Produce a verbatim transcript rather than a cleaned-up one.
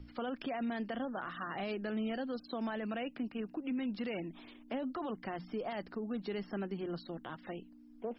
falalkii ammaan darrada ahaa ee dhalinyarada Soomaali Mareykanka ku dhiman jireen ee gobolkaasi aadka uga jiray sanadihii la soo dhaafay.